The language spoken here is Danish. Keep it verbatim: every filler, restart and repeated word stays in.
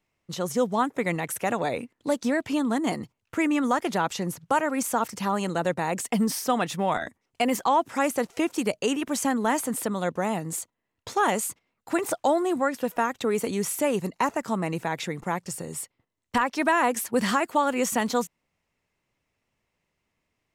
essentials you'll want for your next getaway, like European linen, premium luggage options, buttery soft Italian leather bags, and so much more. And is all priced at fifty to eighty percent less than similar brands. Plus, Quince only works with factories that use safe and ethical manufacturing practices. Pack your bags with high-quality essentials.